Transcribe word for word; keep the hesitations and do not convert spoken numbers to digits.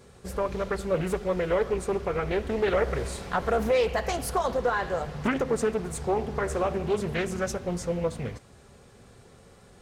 Estão aqui na Personaliza com a melhor condição de pagamento e o melhor preço. Aproveita. Tem desconto, Eduardo? trinta por cento de desconto parcelado em doze vezes, essa é a condição do nosso mês.